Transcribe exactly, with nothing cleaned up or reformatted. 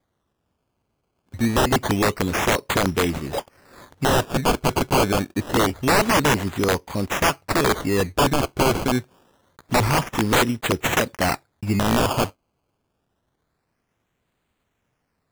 designed to work on a short-term basis. Now, for this particular event, it's a, whatever it is, if you're a contractor, if you're a business person, you have to be ready to accept that you may not have